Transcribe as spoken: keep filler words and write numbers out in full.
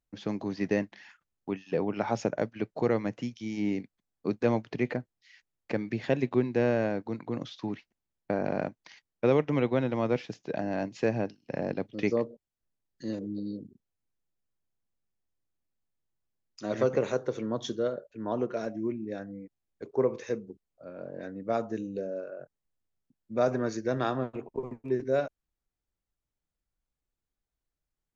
سونج وزيدان، وال- واللي حصل قبل الكرة ما تيجي قدام أبو تريكة، كان بيخلي الجون ده جون جون أسطوري. ف... فده برضو من الأجوان اللي ما أقدرش است... أنساها ل- لأبو تريكة. بالظبط. يعني انا فاكر حتى في الماتش ده المعلق قاعد يقول يعني الكرة بتحبه. آه، يعني بعد ال... بعد ما زيدان عمل كل ده